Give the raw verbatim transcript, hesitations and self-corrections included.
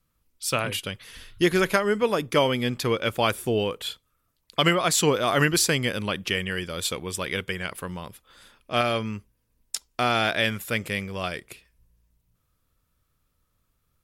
So interesting. Yeah, because I can't remember like going into it if I thought. I mean, I saw it. I remember seeing it in like January though, so it was like it had been out for a month, um, uh, and thinking like,